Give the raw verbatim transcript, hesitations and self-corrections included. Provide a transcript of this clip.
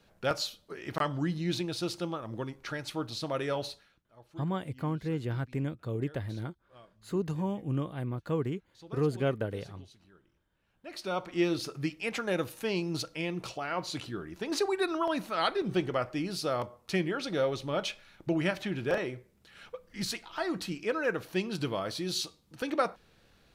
That's if I'm reusing a system, I'm going to transfer it to somebody else. Ama account re jaha tina kaudi tahena sud ho uno aima kaudi rozgar dadeam. Next up is the Internet of Things and cloud security. Things that we didn't really, th- I didn't think about these uh, ten years ago as much, but we have to today. You see, IoT, Internet of Things devices, think about